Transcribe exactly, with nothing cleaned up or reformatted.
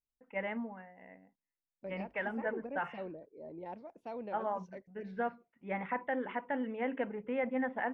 كلام و يعني بجد الكلام ده حاساها مش مجرد صح. ساونا، يعني عارفه ساونا بس اه مش اكتر. بالظبط، يعني حتى ال... حتى المياه الكبريتيه دي انا سالت